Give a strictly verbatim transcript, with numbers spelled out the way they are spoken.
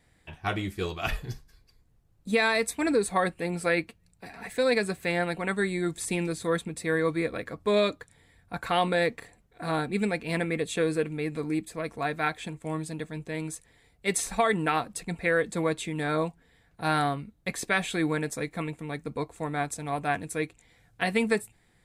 How do you feel about it? Yeah, it's one of those hard things. Like, I feel like as a fan, like whenever you've seen the source material, be it like a book, a comic, uh, even like animated shows that have made the leap to like live action forms and different things, it's hard not to compare it to what you know, um, especially when it's like coming from like the book formats and all that. And it's like, I think that's